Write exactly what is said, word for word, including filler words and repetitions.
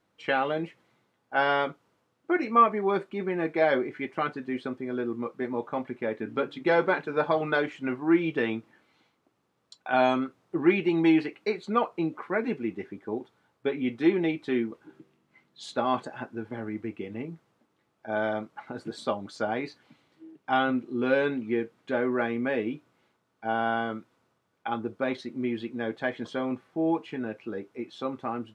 challenge. Um, but it might be worth giving a go if you're trying to do something a little bit more complicated. But to go back to the whole notion of reading, um, reading music, it's not incredibly difficult, but you do need to start at the very beginning, um, as the song says, and learn your do, re, mi, um, and the basic music notation. So unfortunately, it's sometimes